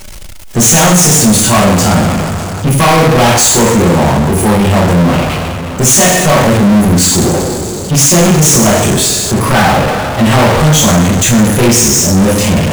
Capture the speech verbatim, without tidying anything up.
The sound systems taught him timing. He followed Black Scorpio along before he held the mic. The set felt like a moving school. He studied the selectors, the crowd, and how a punchline could turn faces and lift hands.